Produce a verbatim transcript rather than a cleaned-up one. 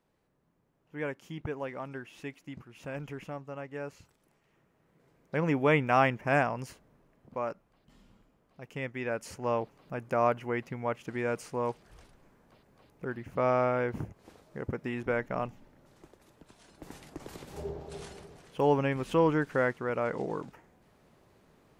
So we gotta keep it like under sixty percent or something, I guess. I only weigh nine pounds, but I can't be that slow. I dodge way too much to be that slow. thirty-five. Gotta put these back on. Soul of a Nameless Soldier, cracked red eye orb.